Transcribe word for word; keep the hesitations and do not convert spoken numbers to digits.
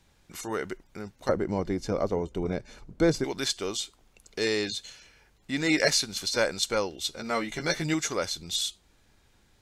through it a bit, in quite a bit more detail as I was doing it. But basically what this does is you need essence for certain spells, and now you can make a neutral essence